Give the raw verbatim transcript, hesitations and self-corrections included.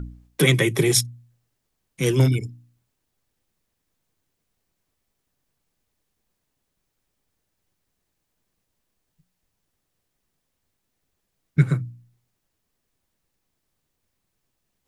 treinta y tres, el número.